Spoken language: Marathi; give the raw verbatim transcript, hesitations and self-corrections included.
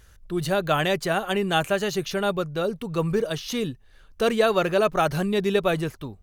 तुझ्या गाण्याच्या आणि नाचाच्या शिक्षणाबद्दल तू गंभीर असशील तर या वर्गाला प्राधान्य दिले पाहिजेस तू.